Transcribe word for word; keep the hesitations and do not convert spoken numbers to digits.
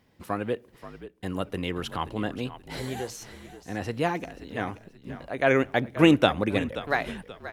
in front of it and let the neighbors compliment me. And you just, and I said, yeah, I got, you know, I got a, a green thumb. What are you going to do? Right, right.